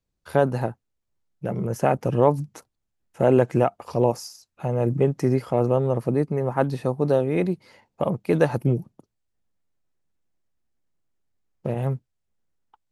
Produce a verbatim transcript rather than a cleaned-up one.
خدها لما ساعة الرفض، فقال لك لا خلاص انا البنت دي خلاص بقى من رفضتني محدش هياخدها غيري، فقام كده هتموت. فاهم؟